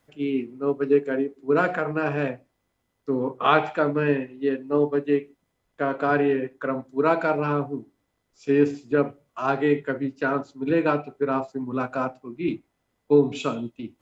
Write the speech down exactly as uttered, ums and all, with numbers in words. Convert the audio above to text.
कि नौ बजे कार्य पूरा करना है, तो आज का मैं ये नौ बजे का कार्यक्रम पूरा कर रहा हूँ। शेष जब आगे कभी चांस मिलेगा तो फिर आपसे मुलाकात होगी। ओम शांति।